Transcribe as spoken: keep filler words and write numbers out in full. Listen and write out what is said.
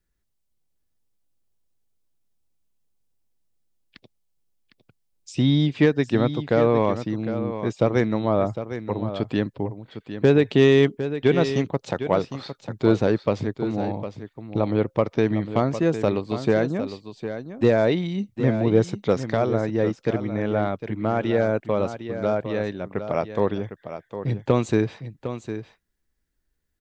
Sí, fíjate que me ha Sí, fíjate tocado que me ha así un- tocado estar de así nómada estar de por mucho nómada tiempo. por mucho Fíjate tiempo. que Fíjate yo nací en que yo nací en Coatzacoalcos, entonces ahí Coatzacoalcos, pasé entonces ahí como pasé la como mayor parte de mi la mayor infancia parte de hasta mi los doce infancia hasta los años. doce De años. ahí De me mudé hacia ahí me mudé Tlaxcala hacia y ahí Tlaxcala terminé y ahí la terminé la primaria, toda la primaria, toda la secundaria y la secundaria y la preparatoria. preparatoria. Entonces, Entonces,